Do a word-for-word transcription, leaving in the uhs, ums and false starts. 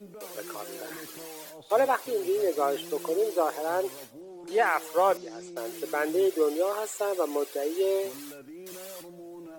به کار میبرن. حالا وقتی اینجوری نگاهش بکنیم ظاهراً یه افرادی هستن که بنده دنیا هستن و مدعی